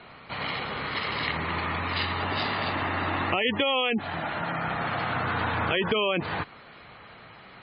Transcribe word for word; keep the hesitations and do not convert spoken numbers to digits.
How you doing? How you doing?